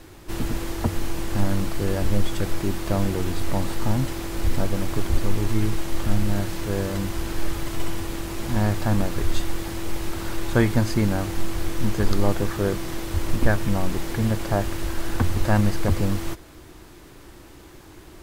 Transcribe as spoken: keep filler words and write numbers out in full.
and uh, I'm going to check the download response time. I'm going to put it over here time as um, uh, time average. So you can see now there's a lot of uh, gap now between the tag. The time is getting